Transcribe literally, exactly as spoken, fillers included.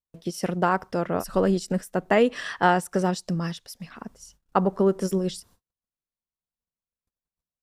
якийсь редактор психологічних статей сказав, що ти маєш посміхатися. Або коли ти злишся.